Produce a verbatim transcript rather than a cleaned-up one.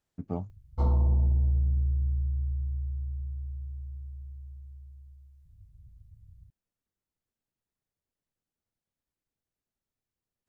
Tipo?